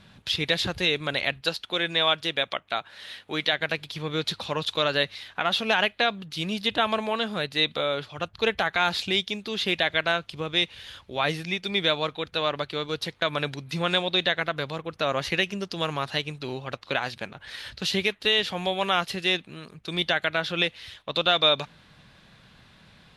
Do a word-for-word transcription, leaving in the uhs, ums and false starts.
সেটার সাথে মানে অ্যাডজাস্ট করে নেওয়ার যে ব্যাপারটা, ওই টাকাটাকে কিভাবে হচ্ছে খরচ করা যায়। আর আসলে আরেকটা জিনিস যেটা আমার মনে হয় যে আহ, হঠাৎ করে টাকা আসলেই কিন্তু সেই টাকাটা কিভাবে ওয়াইজলি তুমি ব্যবহার করতে পারবা, কিভাবে হচ্ছে একটা মানে বুদ্ধিমানের মতো ওই টাকাটা ব্যবহার করতে পারবা, সেটা কিন্তু তোমার মাথায় কিন্তু হঠাৎ করে আসবে না। তো সেক্ষেত্রে সম্ভাবনা আছে যে উম, তুমি টাকাটা আসলে অতটা